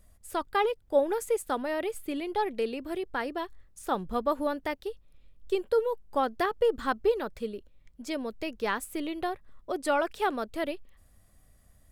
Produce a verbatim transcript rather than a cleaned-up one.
ସକାଳେ କୌଣସି ସମୟରେ ସିଲିଣ୍ଡର୍ ଡେଲିଭରି ପାଇବା ସମ୍ଭବ ହୁଅନ୍ତା କି, କିନ୍ତୁ ମୁଁ କଦାପି ଭାବି ନଥିଲି ଯେ ମୋତେ ଗ୍ୟାସ୍ ସିଲିଣ୍ଡର୍ ଓ ଜଳଖିଆ ମଧ୍ୟରେ